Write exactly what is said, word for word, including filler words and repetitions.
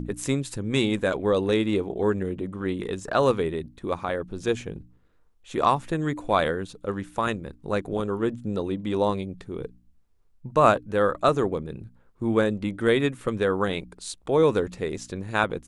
It seems to me that where a lady of ordinary degree is elevated to a higher position, she often requires a refinement like one originally belonging to it. But there are other women who, when degraded from their rank, spoil their taste and habits